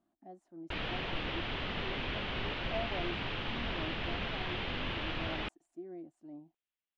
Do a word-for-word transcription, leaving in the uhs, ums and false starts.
As for Mister Franklin, he always continued seriously.